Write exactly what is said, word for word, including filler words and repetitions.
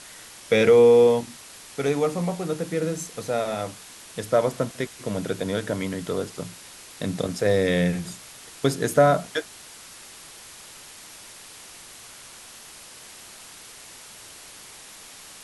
Pero, pero de igual forma, pues no te pierdes, o sea, está bastante como entretenido el camino y todo esto. Entonces, pues está,